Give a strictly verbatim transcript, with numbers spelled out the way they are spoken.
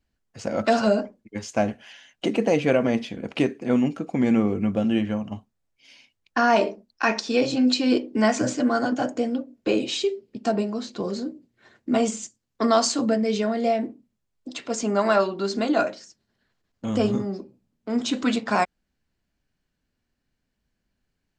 Essa é a opção Aham. universitária. O que que tem geralmente? É porque eu nunca comi no, no bandejão, não. Ai, aqui a gente, nessa semana, tá tendo peixe e tá bem gostoso. Mas o nosso bandejão, ele é, tipo assim, não é o dos melhores. Tem Aham. um tipo de carne